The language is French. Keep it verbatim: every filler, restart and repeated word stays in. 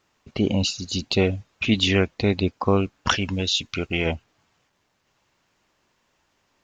Il a été instituteur, puis directeur d'école primaire supérieure.